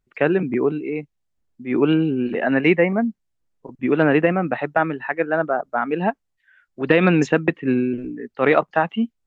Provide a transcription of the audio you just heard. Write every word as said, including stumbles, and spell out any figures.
اتكلم بيقول ايه، بيقول انا ليه دايما بيقول انا ليه دايما بحب اعمل الحاجه اللي انا ب- بعملها، ودايما مثبت ال- الطريقه بتاعتي